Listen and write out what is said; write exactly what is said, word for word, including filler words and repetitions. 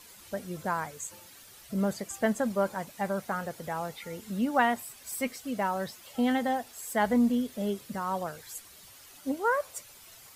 But you guys, the most expensive book I've ever found at the Dollar Tree, U S sixty dollars, Canada seventy-eight dollars. What?